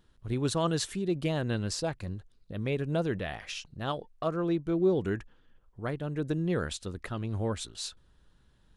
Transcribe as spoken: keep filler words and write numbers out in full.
But he was on his feet again in a second and made another dash, now utterly bewildered, right under the nearest of the coming horses.